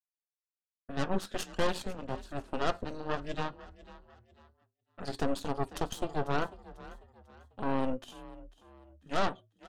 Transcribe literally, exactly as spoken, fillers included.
Bewerbungsgesprächen und auch Telefonaten immer mal wieder, als ich damals noch auf Jobsuche war. Und ja,